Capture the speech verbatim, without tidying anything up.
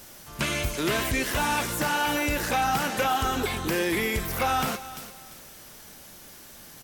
לפיכך צריך האדם להתחבר